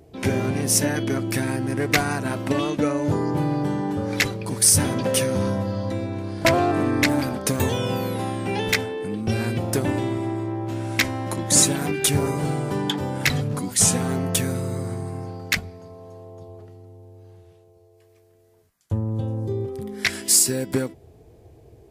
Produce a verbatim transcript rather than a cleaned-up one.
편히 새벽 하늘을 바라보고 꼭 삼켜 난 또 난 또 꼭 삼켜 꼭 삼켜 새벽